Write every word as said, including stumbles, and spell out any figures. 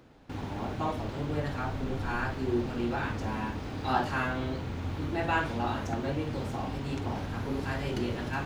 ต้องขอโทษด้วยนะครับคุณลูกค้าคือพอดีว่าอาจจะเอ่อทางแม่บ้านของเราอาจจะไม่ได้ตรวจสอบให้ดีก่อนนะครับคุณลูกค้าใจเย็นนะครับ